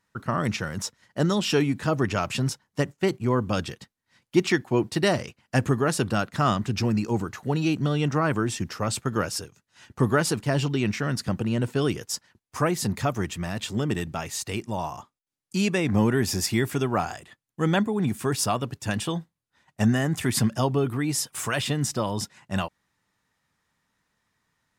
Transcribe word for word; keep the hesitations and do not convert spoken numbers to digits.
for car insurance, and they'll show you coverage options that fit your budget. Get your quote today at Progressive dot com to join the over twenty-eight million drivers who trust Progressive. Progressive Casualty Insurance Company and Affiliates. Price and coverage match limited by state law. eBay Motors is here for the ride. Remember when you first saw the potential? And then through some elbow grease, fresh installs, and a